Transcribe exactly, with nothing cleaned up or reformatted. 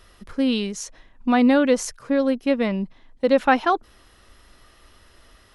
Please, my notice clearly given that if I help